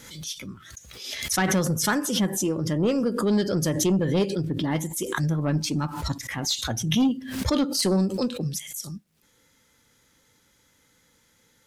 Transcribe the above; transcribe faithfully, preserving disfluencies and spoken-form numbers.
selbstständig gemacht. zwanzig zwanzig hat sie ihr Unternehmen gegründet und seitdem berät und begleitet sie andere beim Thema Podcast-Strategie, Produktion und Umsetzung.